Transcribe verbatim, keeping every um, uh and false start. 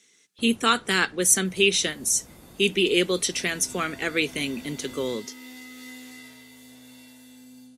He thought that, with some patience, he'd be able to transform everything into gold.